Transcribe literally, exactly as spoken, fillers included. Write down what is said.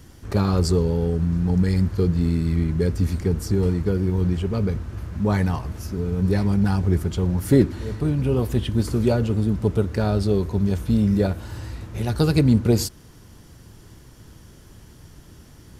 caso, un momento di beatificazione, di cose che uno dice vabbè, why not? Andiamo a Napoli, facciamo un film. E poi un giorno feci questo viaggio così un po' per caso con mia figlia e la cosa che mi impressionò